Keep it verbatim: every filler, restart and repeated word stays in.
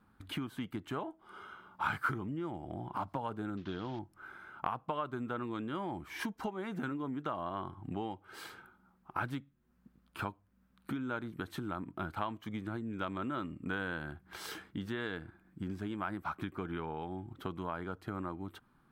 키울 수 있겠죠? 아, 그럼요. 아빠가 되는데요. 아빠가 된다는 건요, 슈퍼맨이 되는 겁니다. 뭐 아직 겪을 날이 며칠 남, 아, 다음 주긴 합니다만은, 네, 이제 인생이 많이 바뀔 거요. 저도 아이가 태어나고